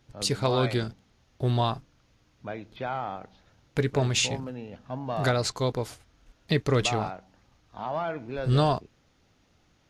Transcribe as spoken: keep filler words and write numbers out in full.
психологию ума при помощи гороскопов и прочего. Но